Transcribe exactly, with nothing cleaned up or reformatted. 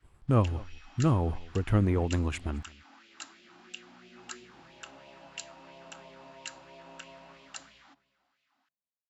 "No, no," returned the old Englishman.